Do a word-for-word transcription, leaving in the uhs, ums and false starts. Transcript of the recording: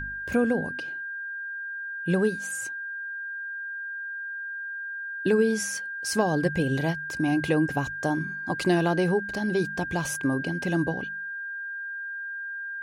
Prolog. Louise. Louise svalde pillret med en klunk vatten och knölade ihop den vita plastmuggen till en boll.